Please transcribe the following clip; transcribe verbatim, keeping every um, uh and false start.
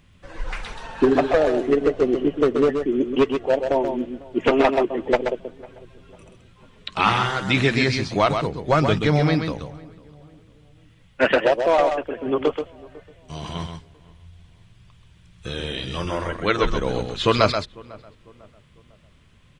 Bisa decir que dijiste diez y cuarto y son las once y cuarto. Ah, dije diez y cuarto. ¿Cuándo? ¿En qué momento? Hace rato, hace tres minutos. Ajá. Eh, no, no recuerdo, pero son las...